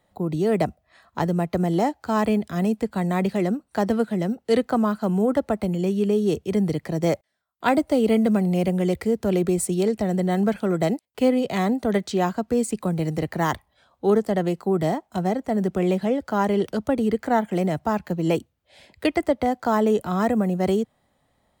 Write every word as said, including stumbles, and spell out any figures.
கூடிய இடம். அது மட்டுமல்ல, காரின் அனைத்து கண்ணாடிகளும் கதவுகளும் இறுக்கமாக மூடப்பட்ட நிலையிலேயே இருந்திருக்கிறது. அடுத்த இரண்டு மணி நேரங்களுக்கு தொலைபேசியில் தனது நண்பர்களுடன் கெரி ஆன் தொடர்ச்சியாக பேசிக் கொண்டிருந்திருக்கிறார். ஒரு தடவை கூட அவர் தனது பிள்ளைகள் காரில் எப்படி இருக்கிறார்கள் என பார்க்கவில்லை. கிட்டத்தட்ட காலை ஆறு மணி வரை